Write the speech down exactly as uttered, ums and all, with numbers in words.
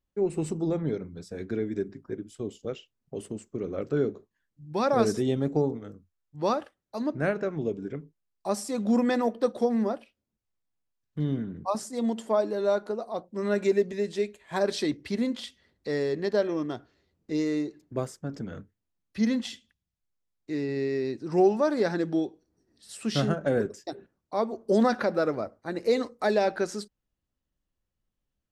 O sosu bulamıyorum mesela. Gravy dedikleri bir sos var. O sos buralarda yok. Var Öyle de as yemek olmuyor. var ama Nereden bulabilirim? asyagurme nokta com var. Hmm. Asya mutfağı ile alakalı aklına gelebilecek her şey. Pirinç, e, ne derler ona? E, Basmati mi? pirinç e, rol var ya, hani bu sushi. Aha, evet. Abi ona kadar var. Hani en alakasız